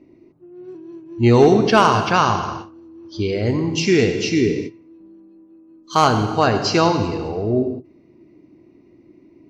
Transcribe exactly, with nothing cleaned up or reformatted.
牛炸炸，甜雀雀，汉快敲牛。